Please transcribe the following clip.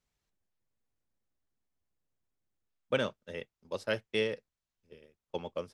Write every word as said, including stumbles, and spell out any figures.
Bueno, eh, vos sabés que eh, como consejo